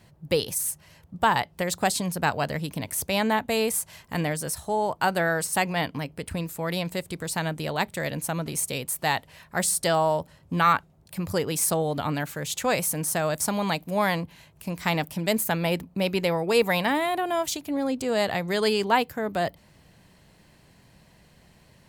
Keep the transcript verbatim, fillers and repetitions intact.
base. But there's questions about whether he can expand that base, and there's this whole other segment, like between forty and fifty percent of the electorate in some of these states that are still not completely sold on their first choice. And so if someone like Warren can kind of convince them, may, maybe they were wavering, I don't know if she can really do it. I really like her, but